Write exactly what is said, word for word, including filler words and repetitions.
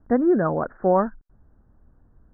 Then you know what for.